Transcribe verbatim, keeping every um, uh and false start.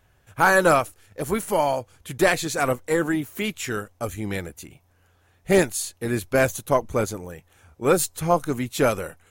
high enough if we fall to dash us out of every feature of humanity. Hence, it is best to talk pleasantly. Let's talk of each other,